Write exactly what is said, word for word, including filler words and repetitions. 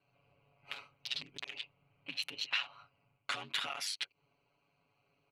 Ich liebe dich. Ich dich auch. Kontrast.